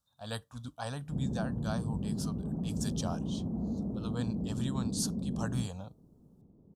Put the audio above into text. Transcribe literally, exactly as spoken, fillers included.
I like to do, I like to be that guy who takes up takes the charge. मतलब when everyone सबकी फट गई है ना